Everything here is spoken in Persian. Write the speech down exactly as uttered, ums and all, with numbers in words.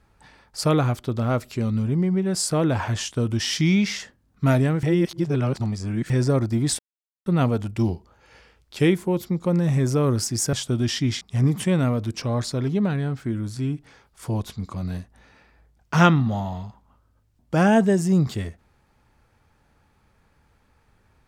سال هفتاد و هفت کیانوری میمیره. سال هشتاد و شش مریم پیگی دلارت نومیزروی هزار و دویست و نود و دو کی فوت میکنه؟ هزار و سیصد و هشتاد و شش، یعنی توی نود و چهار سالگی مریم فیروزی فوت میکنه. اما بعد از این که